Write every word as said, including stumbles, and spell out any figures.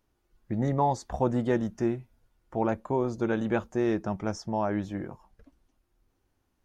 Une immense prodigalité pour la cause de la liberté est un placement à usure.